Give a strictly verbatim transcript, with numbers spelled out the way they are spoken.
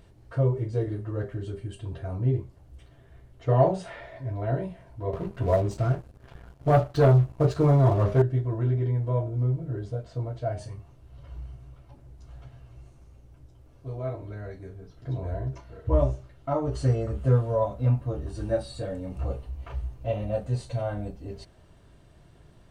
co-executive directors of Houston Town Meeting. Charles and Larry, welcome to Wallenstein. What um, what's going on? Are third people really getting involved in the movement, or is that so much icing? Well, why don't Larry give his perspective? Well, I would say that their raw input is a necessary input, and at this time it, it's